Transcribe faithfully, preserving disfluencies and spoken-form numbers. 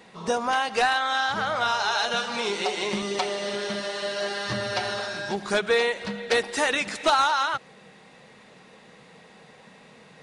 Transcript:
دماغارمي بوكبي بتركض